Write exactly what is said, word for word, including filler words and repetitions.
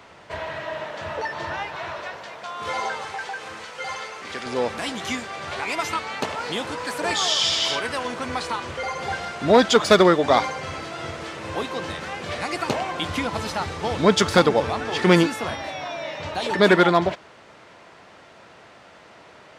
いけるぞ。だいにきゅう投げました。見送ってストライク。これで追い込みました。もう一丁臭いとこ行こうか。追い込んで投げた。いっきゅう外した。もう一丁臭いとこ低めに。低めレベルなんぼ。